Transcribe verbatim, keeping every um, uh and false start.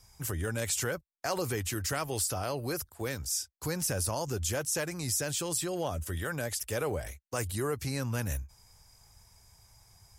For your next trip, elevate your travel style with Quince. Quince has all the jet-setting essentials you'll want for your next getaway, like European linen,